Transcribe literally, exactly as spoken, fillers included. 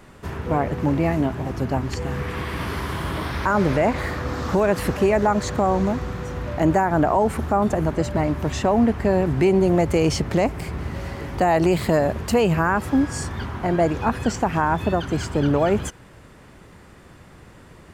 waar het moderne Rotterdam staat. Aan de weg, ik hoor het verkeer langskomen. En daar aan de overkant, en dat is mijn persoonlijke binding met deze plek, daar liggen twee havens. En bij die achterste haven, dat is de Lloyd.